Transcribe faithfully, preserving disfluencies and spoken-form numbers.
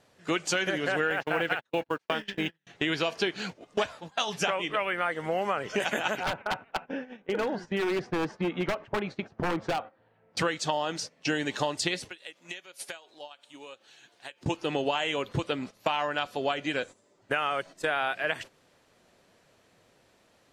good too that he was wearing for whatever corporate function he, he was off to. Well, well done. Probably, probably making more money. In all seriousness, you, you got twenty-six points up three times during the contest, but it never felt like you were had put them away or put them far enough away, did it? No, it, uh, it